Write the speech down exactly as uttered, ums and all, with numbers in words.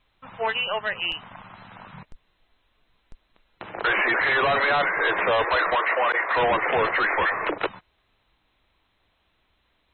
forty over eight. Chief, can you log me on? It's uh, Mike one twenty, four one four three four.